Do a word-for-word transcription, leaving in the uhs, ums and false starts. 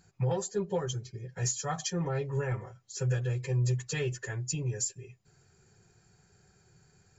Most importantly, I structure my grammar so that I can dictate continuously.